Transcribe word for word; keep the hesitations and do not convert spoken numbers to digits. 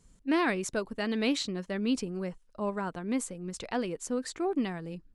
Mary spoke with animation of their meeting with, or rather missing, Mister Elliot so extraordinarily,